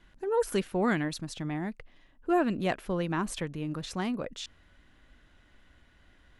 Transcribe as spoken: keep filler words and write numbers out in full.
They're mostly foreigners, Mister Merrick, who haven't yet fully mastered the English language.